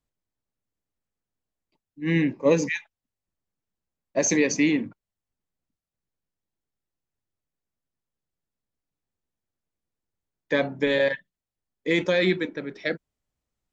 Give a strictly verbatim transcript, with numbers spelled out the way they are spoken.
امم كويس جدا. آسر ياسين. طب آه، ايه طيب انت بتحب